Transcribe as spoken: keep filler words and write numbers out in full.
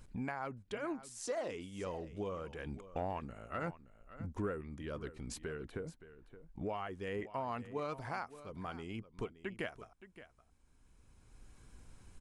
Now don't say your word and honor, groaned the other conspirator. Why, they aren't worth half the money put together.